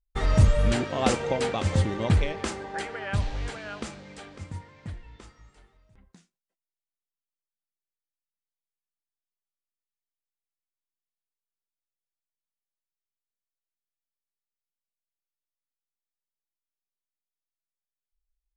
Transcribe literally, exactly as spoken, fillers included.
You all come back soon, okay?